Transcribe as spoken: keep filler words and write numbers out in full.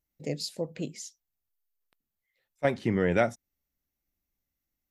for peace. Thank you, Maria. That's